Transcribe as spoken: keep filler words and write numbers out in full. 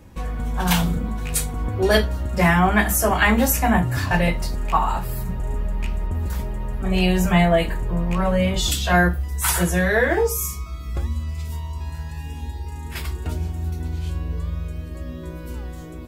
um, lip down, so I'm just gonna cut it off. I'm gonna use my like really sharp scissors.